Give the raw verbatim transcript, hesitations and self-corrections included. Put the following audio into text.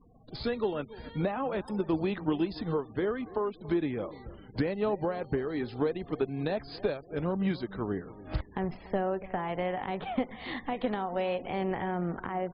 single, and now at the end of the week releasing her very first video. Danielle Bradbury is ready for the next step in her music career. I'm so excited. I, can, I cannot wait, and um, I've